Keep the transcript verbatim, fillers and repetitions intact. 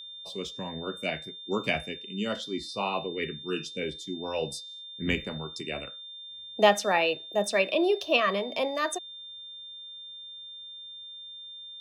also a strong work ethic, work ethic, and you actually saw the way to bridge those two worlds and make them work together. That's right. That's right. And you can, and, and that's a